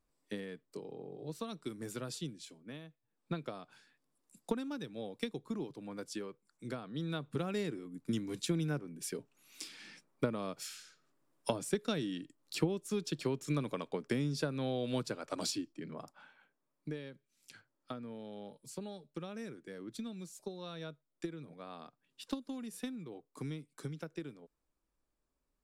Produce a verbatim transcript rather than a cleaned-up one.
えー、っとおそらく珍しいんでしょうね。なんかこれまでも結構来るお友達がみんなプラレールに夢中になるんですよ。だからあ世界共通っちゃ共通なのかな、こう電車のおもちゃが楽しいっていうのは。であのそのプラレールでうちの息子がやってるのが一通り線路を組み、組み立てるの